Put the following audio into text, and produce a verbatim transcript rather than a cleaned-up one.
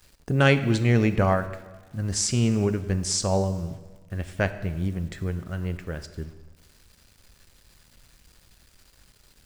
The night was nearly dark, and the scene would have been solemn and affecting even to an uninterested